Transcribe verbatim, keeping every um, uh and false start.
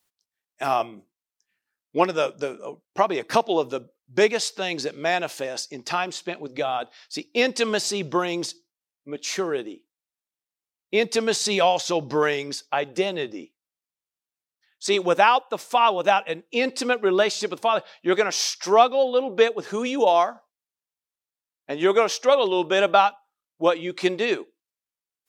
Um, one of the, the probably a couple of the biggest things that manifest in time spent with God. See, intimacy brings maturity. Intimacy also brings identity. See, without the Father, without an intimate relationship with the Father, you're going to struggle a little bit with who you are, and you're going to struggle a little bit about what you can do.